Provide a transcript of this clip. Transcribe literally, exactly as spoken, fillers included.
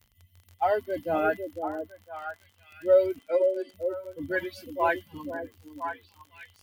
Argodad Road opened for British supply companies.